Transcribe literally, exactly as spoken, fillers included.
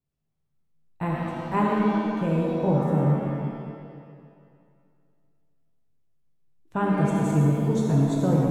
At Alan K. Author. Fantastisimmit kustannustoimet.